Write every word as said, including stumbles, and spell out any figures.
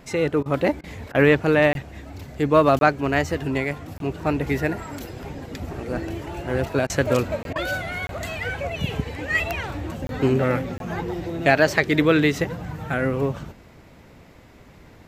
এইটো ঘৰতে আৰু এইফালে শিৱ বাবাক বনাইছে ধুনীয়াকৈ মুখখন দেখিছেনে আৰু এইফালে আছে দৌল সুন্দৰ ইয়াতে চাকি দিবলৈ দিছে আৰু